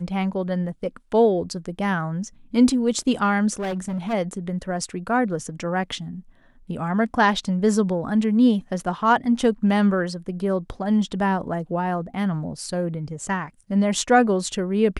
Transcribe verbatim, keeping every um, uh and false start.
entangled in the thick folds of the gowns, into which the arms, legs, and heads had been thrust regardless of direction. The armor clashed invisible underneath as the hot and choked members of the guild plunged about like wild animals sewed into sacks, in their struggles to reappear